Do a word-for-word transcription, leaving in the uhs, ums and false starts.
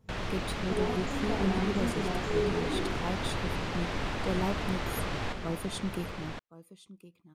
Gibt Ludovici eine Übersicht über die Streitschriften der Leibniz-Wolffischen Gegner.